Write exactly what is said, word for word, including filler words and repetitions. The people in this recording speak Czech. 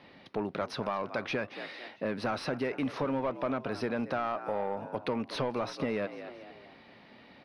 spolupracoval, takže v zásadě informovat pana prezidenta o, o tom, co vlastně je.